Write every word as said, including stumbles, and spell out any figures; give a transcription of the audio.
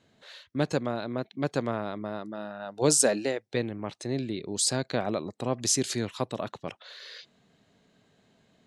متى ما مت متى ما ما ما بوزّع اللعب بين مارتينيلي وساكا على الأطراف بصير في الخطر أكبر.